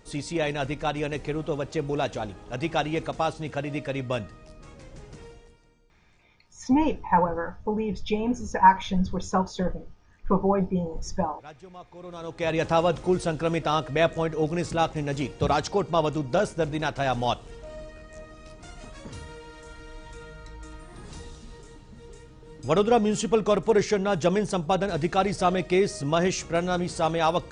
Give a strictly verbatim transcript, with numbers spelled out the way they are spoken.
સીસીઆઈના અધિકારી અને ખેડૂતો વચ્ચે બોલાચાલી. અધિકારીએ કપાસની ખરીદી કરી બંધ. Snape, however, believes James's actions were self-serving to avoid being expelled. રાજ્યમાં કોરોનાનો કેર યથાવત. કુલ સંક્રમિત આંક બે પોઈન્ટ ઓગણીસ લાખની નજીક. તો રાજકોટમાં વધુ દસ દર્દીના થયા મોત. વડોદરા મ્યુનિસિપલ કોર્પોરેશનના જમીન સંપાદન અધિકારી સામે કેસ. મહેશ પ્રણામી સામે આવક